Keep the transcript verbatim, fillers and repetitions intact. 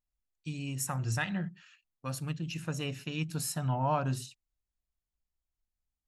e sound designer. Gosto muito de fazer efeitos sonoros,